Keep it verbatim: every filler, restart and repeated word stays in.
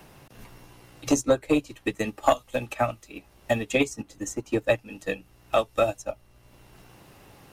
It is located within Parkland County and adjacent to the city of Edmonton, Alberta.